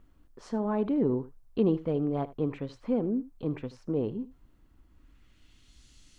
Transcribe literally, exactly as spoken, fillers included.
So I do. Anything that interests him interests me.